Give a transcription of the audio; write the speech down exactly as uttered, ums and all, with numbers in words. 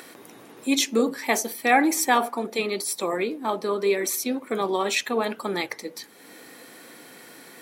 Each book has a fairly self-contained story, although they are still chronological and connected.